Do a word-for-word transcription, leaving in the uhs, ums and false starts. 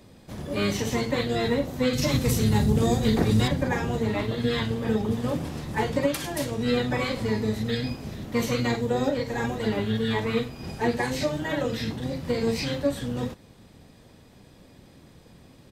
Eh, sesenta y nueve, fecha en que se inauguró el primer tramo de la línea número uno, al treinta de noviembre del dos mil, que se inauguró el tramo de la línea B, alcanzó una longitud de doscientos uno